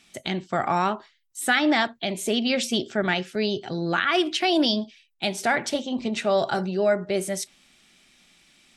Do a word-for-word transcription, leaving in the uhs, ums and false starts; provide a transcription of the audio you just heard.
and for all, sign up and save your seat for my free live training and start taking control of your business.